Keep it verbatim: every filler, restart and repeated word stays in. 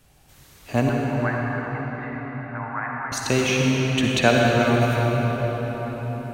Hanoi Station to telegraph